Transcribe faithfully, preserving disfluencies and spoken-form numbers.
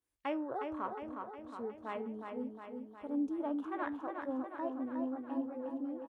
I will pop, I pop, she replied meekly, but indeed I cannot help feeling frightened when you are angry with me.